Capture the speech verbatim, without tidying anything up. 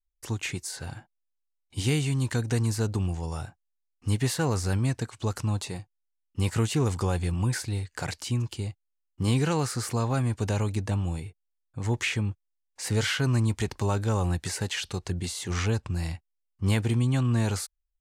случится. Я ее никогда не задумывала, не писала заметок в блокноте, не крутила в голове мысли, картинки, не играла со словами по дороге домой. В общем, совершенно не предполагала написать что-то бессюжетное, не обремененное рассуждением.